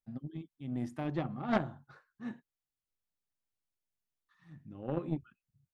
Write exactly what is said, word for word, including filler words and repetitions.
en esta llamada. No,